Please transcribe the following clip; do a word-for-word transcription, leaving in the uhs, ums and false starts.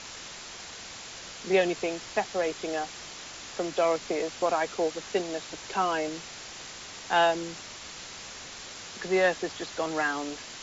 the only thing separating us from Dorothy is what I call the thinness of time, um, because the Earth has just gone round.